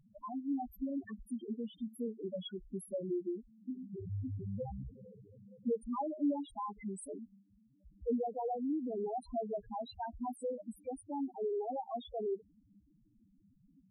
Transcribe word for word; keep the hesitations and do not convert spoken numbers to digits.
Alternativen aktiv Unterstützung in der Schutz zu erledigen. Metall in der Sparkasse. In der Galerie der Nordhäuser Kreissparkasse ist gestern eine neue Ausstellung